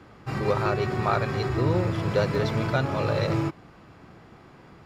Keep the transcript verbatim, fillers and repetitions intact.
dua hari kemarin itu sudah diresmikan oleh